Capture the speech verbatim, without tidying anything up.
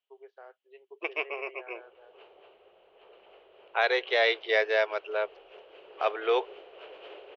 के साथ जिनको खेलने भी नहीं आ रहा था। अरे क्या ही किया जाए, मतलब अब लोग